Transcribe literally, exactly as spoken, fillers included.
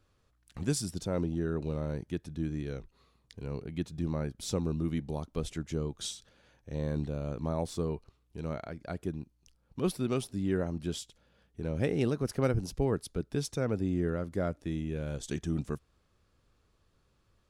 this is the time of year when I get to do the, uh, you know, I get to do my summer movie blockbuster jokes, and uh, my also, you know, I, I can most of the most of the year I'm just, you know, hey, look what's coming up in sports. But this time of the year I've got the uh, stay tuned for